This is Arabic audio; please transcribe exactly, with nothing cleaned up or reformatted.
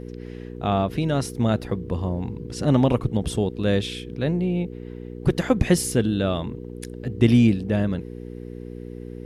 آه في ناس ما تحبهم، بس أنا مرة كنت مبسوط. ليش؟ لأني كنت أحب حس الدليل دائما.